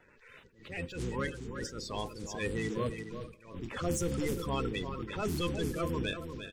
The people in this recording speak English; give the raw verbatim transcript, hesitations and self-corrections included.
You can't just write this off and say, hey, look, because of the economy, because of the government,